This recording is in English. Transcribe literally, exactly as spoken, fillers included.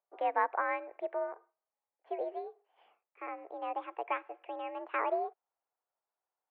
give up on people too easy. Um, you know, they have the grass is greener mentality.